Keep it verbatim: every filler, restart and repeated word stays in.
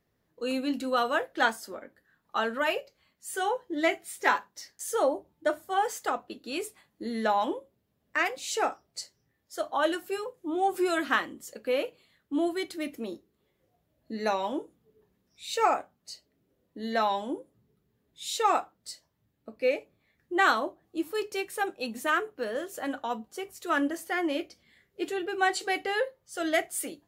we will do our classwork. Alright, so let's start. So the first topic is long and short. So all of you move your hands, okay? Move it with me. Long, short, long, short, okay? Now, if we take some examples and objects to understand it, it will be much better. So let's see.